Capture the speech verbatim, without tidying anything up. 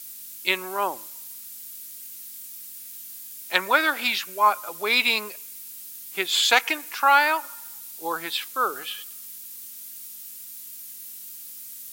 in Rome. And whether he's wa- waiting his second trial or his first,